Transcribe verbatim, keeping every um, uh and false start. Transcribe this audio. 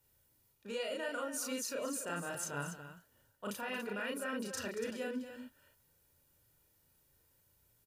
Wir erinnern uns, wie es für uns damals war und feiern gemeinsam die Tragödien